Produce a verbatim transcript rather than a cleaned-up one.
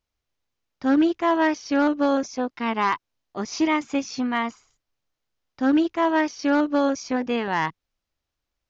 富川消防署からお知らせします。富川消防署では、